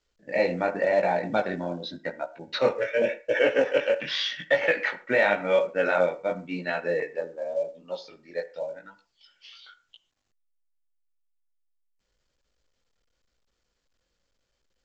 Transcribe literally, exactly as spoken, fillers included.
È il era il matrimonio, sentiamo appunto, era il compleanno della bambina de, del, del nostro direttore, no?